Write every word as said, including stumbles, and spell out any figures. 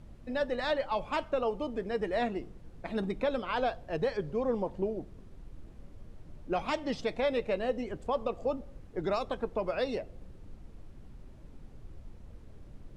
النادي الاهلي او حتى لو ضد النادي الاهلي، احنا بنتكلم على اداء الدور المطلوب. لو حد اشتكاني كنادي اتفضل خد اجراءاتك الطبيعيه.